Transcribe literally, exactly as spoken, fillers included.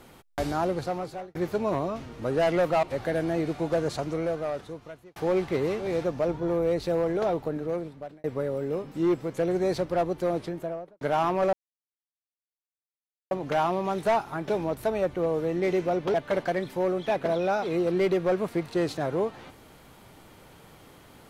నాలుగు సంవత్సరాల క్రితము బజార్లో ఎక్కడైనా ఇరుకు కదా సందుల్లో కావచ్చు ప్రతి పోల్ కి ఏదో బల్బులు వేసేవాళ్ళు, అవి కొన్ని రోజులు బర్న్ అయిపోయేవాళ్ళు. ఈ తెలుగుదేశం ప్రభుత్వం వచ్చిన తర్వాత గ్రామంలో గ్రామం అంతా అంటూ మొత్తం ఎటు ఎల్ఈడి బల్బు ఎక్కడ కరెంట్ పోల్ ఉంటే అక్కడల్లా ఎల్ఈడి బల్బు ఫిట్ చేసినారు.